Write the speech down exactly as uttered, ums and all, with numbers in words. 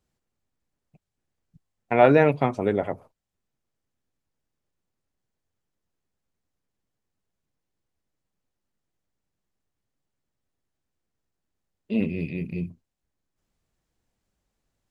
แล้วเรื่องความสำเร็จล่ะครับอืมอืมอืมอืม